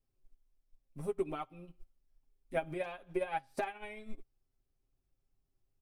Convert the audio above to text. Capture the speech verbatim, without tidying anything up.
Before to mark ya be a be a sign